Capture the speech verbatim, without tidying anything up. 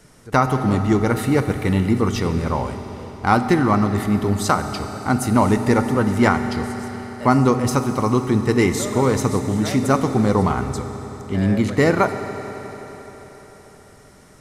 Dato come biografia perché nel libro c'è un eroe. Altri lo hanno definito un saggio, anzi no, letteratura di viaggio. Quando è stato tradotto in tedesco è stato pubblicizzato come romanzo. In Inghilterra